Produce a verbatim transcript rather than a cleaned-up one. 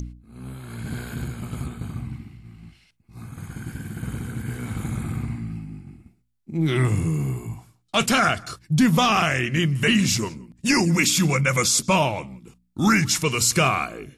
Attack! Divine invasion! You wish you were never spawned! Reach for the sky!